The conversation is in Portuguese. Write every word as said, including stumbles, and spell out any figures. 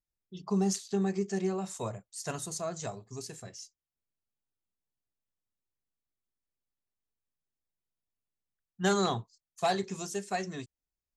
E começa a ter uma gritaria lá fora. Você está na sua sala de aula, o que você faz? Não, não, não. Fale o que você faz mesmo.